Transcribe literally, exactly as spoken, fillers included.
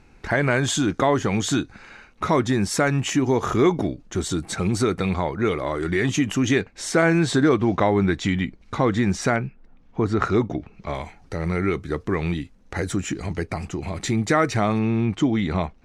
台南市、高雄市靠近山区或河谷就是橙色灯号热了啊，有连续出现三十六度高温的几率。靠近山或是河谷啊，当然那个热比较不容易排出去，然后被挡住哈，请加强注意哈。